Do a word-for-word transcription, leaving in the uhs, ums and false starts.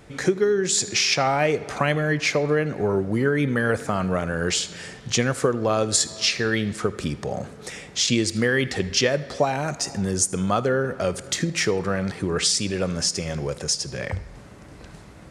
Cougars shy primary children or weary marathon runners, Jennifer loves cheering for people. She is married to Jed Platt and is the mother of two children who are seated on the stand with us today.